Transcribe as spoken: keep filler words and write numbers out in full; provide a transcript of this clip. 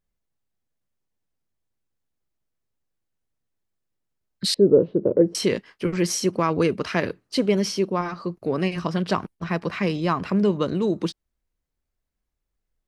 是的，是的，而且就是西瓜，我也不太，这边的西瓜和国内好像长得还不太一样，它们的纹路不是